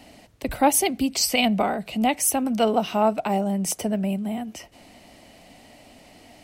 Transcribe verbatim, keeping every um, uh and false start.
The Crescent Beach Sandbar connects some of the Le Havre Islands to the mainland.